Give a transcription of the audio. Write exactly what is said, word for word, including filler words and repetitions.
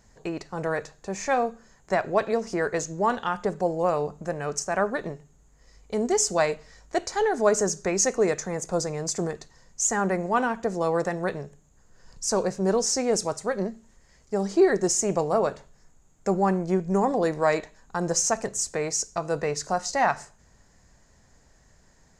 eight under it to show that what you'll hear is one octave below the notes that are written. In this way, the tenor voice is basically a transposing instrument, sounding one octave lower than written. So if middle C is what's written, you'll hear the C below it, the one you'd normally write on the second space of the bass clef staff.